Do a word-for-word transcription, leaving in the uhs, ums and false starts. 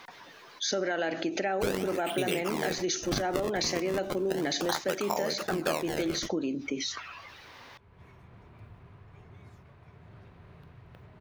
Sobre l'arquitrau probablement es disposava una sèrie de columnes més petites amb capitells corintis.